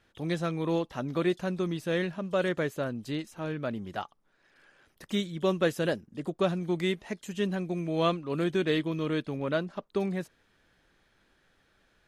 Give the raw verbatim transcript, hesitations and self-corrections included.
동해상으로 단거리 탄도미사일 한 발을 발사한 지 사흘 만입니다. 특히 이번 발사는 미국과 한국이 핵추진 항공모함 로널드 레이건호를 동원한 합동 해상